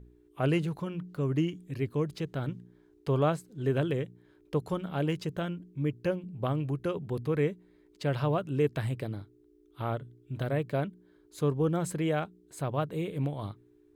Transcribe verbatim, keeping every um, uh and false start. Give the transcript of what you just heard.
ᱟᱞᱮ ᱡᱚᱠᱷᱚᱱ ᱠᱟᱹᱣᱰᱤ ᱨᱮᱠᱚᱨᱰ ᱪᱮᱛᱟᱱ ᱛᱚᱞᱟᱥ ᱞᱮᱫᱟᱞᱮ ᱛᱚᱠᱷᱚᱱ ᱟᱞᱮ ᱪᱮᱛᱟᱱ ᱢᱤᱫᱴᱟᱝ ᱵᱟᱝ ᱵᱩᱴᱟᱹ ᱵᱚᱛᱚᱨᱮ ᱪᱟᱲᱦᱟᱣᱟᱫ ᱞᱮ ᱛᱟᱦᱮᱸ ᱠᱟᱱᱟ ᱟᱨ ᱫᱟᱨᱟᱭᱠᱟᱱ ᱥᱚᱨᱵᱚᱱᱟᱥ ᱨᱮᱭᱟᱜ ᱥᱟᱵᱟᱫ ᱮ ᱮᱢᱚᱜᱼᱟ ᱾